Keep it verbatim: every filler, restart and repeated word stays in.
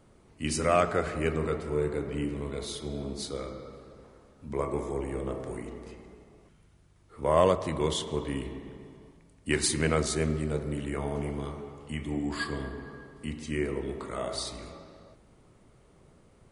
I zrakah jednoga tvojega divnoga sunca blagovolio napojiti. Hvala ti, Gospodi, jer si me na zemlji nad milionima i dušom i tijelom ukrasio.